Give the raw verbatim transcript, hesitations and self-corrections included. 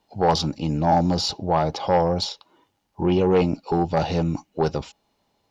was an enormous white horse rearing over him with a